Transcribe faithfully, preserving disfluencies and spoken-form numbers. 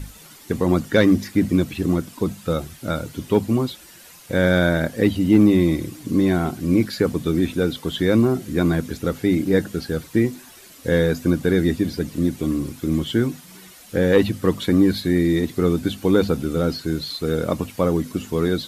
και πραγματικά ενισχύει την επιχειρηματικότητα ε, του τόπου μας. Ε, έχει γίνει μια νήξη από το δύο χιλιάδες είκοσι ένα για να επιστραφεί η έκταση αυτή ε, στην εταιρεία διαχείρισης ακινήτων του Δημοσίου. Ε, έχει προξενήσει, έχει προδοτήσει πολλές αντιδράσεις ε, από τους παραγωγικούς φορείς